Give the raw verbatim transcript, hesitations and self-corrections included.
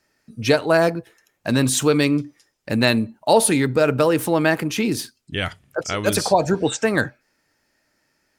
jet lag, and then swimming, and then also you're about a belly full of mac and cheese. Yeah. That's, was, that's a quadruple stinger.